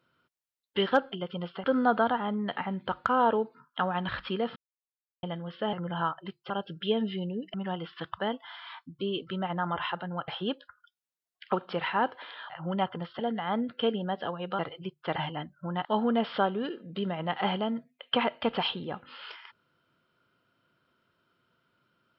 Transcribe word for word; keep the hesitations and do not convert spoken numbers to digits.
بغض التي نستعيد النظر عن عن تقارب أو عن اختلاف أهلا وسهلا نعملها للترات bienvenue نعملها الاستقبال بمعنى مرحبا وأحيب أو الترحاب. هناك نستعلن عن كلمة أو عبارة للترهلا هنا، وهنا سالو بمعنى أهلا كتحية.